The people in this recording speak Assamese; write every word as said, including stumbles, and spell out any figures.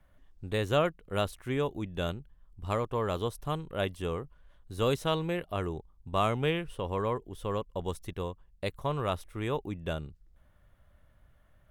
ডেজাৰ্ট ৰাষ্ট্ৰীয় উদ্যান ভাৰতৰ ৰাজস্থান ৰাজ্যৰ জয়সালমেৰ আৰু বাৰ্মেৰ চহৰৰ ওচৰত অৱস্থিত এখন ৰাষ্ট্ৰীয় উদ্যান।